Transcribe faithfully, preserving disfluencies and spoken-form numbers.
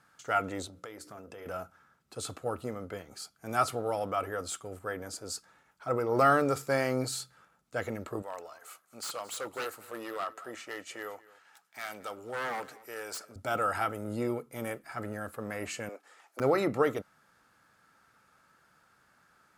strategies based on data to support human beings. And that's what we're all about here at the School of Greatness, is how do we learn the things that can improve our life. And so I'm so grateful for you. I appreciate you. And the world is better having you in it, having your information, and the way you break it